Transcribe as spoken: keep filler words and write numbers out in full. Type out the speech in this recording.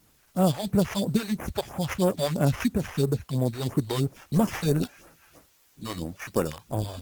un remplaçant de X pour François, un super sub, comme on dit en football, Marcel. Non, non, je suis pas là. Ah.